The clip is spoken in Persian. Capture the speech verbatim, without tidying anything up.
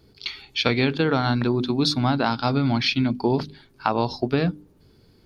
شاگرد راننده اتوبوس اومد عقب ماشین و گفت هوا خوبه؟